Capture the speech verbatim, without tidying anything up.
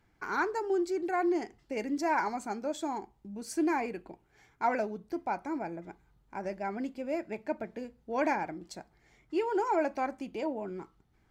ஆந்த மூஞ்சின்றான்னு தெரிஞ்சா அவன் சந்தோஷம் புஸ்ஸுன்னு ஆயிருக்கும். அவளை உத்து பார்த்தான் வல்லவன். அதை கவனிக்கவே வெக்கப்பட்டு ஓட ஆரம்பித்தா. இவனும் அவளை துரத்திட்டே ஓடினான்.